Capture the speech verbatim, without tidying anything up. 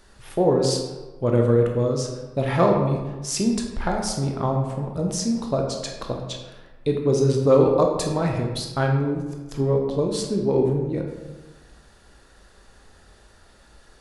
Force, whatever it was, that held me seemed to pass me on from unseen clutch to clutch. It was as though up to my hips I moved through a closely woven web.